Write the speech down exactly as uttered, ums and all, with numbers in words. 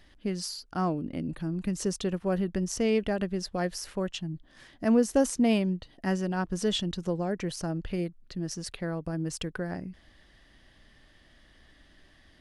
His own income consisted of what had been saved out of his wife's fortune, and was thus named as in opposition to the larger sum paid to Missus Carroll by Mister Grey.